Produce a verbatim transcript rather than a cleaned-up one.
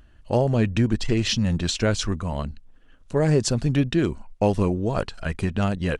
All my dubitation and distress were gone, for I had something to do, although what I could not yet